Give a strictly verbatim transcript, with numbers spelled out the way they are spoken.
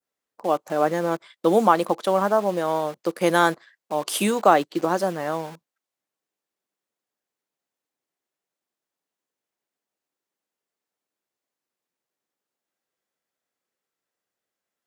것 같아요. 왜냐면 너무 많이 걱정을 하다 보면 또 괜한 어 기우가 있기도 하잖아요.